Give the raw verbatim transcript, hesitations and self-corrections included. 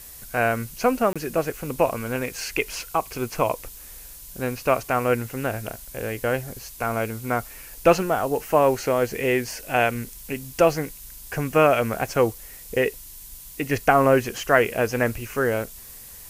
Um, sometimes it does it from the bottom and then it skips up to the top and then starts downloading from there. No, there you go, it's downloading from now. Doesn't matter what file size it is, um, it doesn't convert them at all. It it just downloads it straight as an M P three.